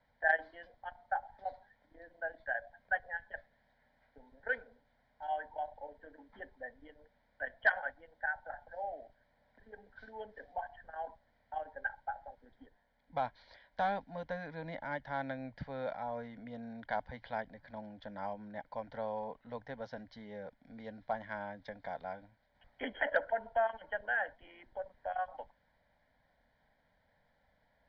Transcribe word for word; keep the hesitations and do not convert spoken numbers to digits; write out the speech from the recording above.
ដែលយើងអត់ដាក់ស្លុតយើងនៅតែបញ្ញាចិត្តជំរុញឲ្យបងប្អូនជនរួមជាតិដែលមានតែចង់ឲ្យមានការផ្លាស់ប្ដូរត្រៀមខ្លួនទៅបោះឆ្នោតឲ្យគណៈបកសង្គ្រោះជាតិបាទតើមើលទៅរឿងនេះអាចថានឹងធ្វើឲ្យមានការភ័យខ្លាចនៅក្នុងចំណោមអ្នកគ្រប់គ្រងលោកទេបើសិនជាមានបញ្ហាអញ្ចឹងកើតឡើងគេចេះតែប៉ុនប៉ងអញ្ចឹងដែរគេប៉ុនប៉ង